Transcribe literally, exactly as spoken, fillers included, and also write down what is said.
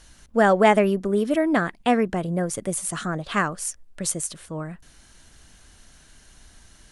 Well, whether you believe it or not, everybody knows that this is a haunted house, persisted Flora.